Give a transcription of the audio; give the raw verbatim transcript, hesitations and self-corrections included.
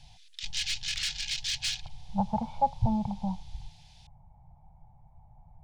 Возвращаться нельзя.